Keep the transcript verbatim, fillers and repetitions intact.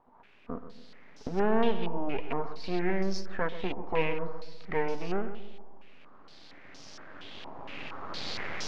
We who experience traffic jams daily